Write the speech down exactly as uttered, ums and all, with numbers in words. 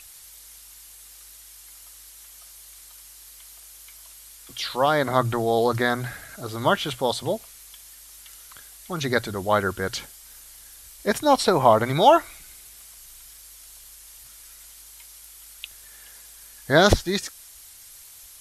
Try and hug the wall again as much as possible. Once you get to the wider bit, it's not so hard anymore. Yes, these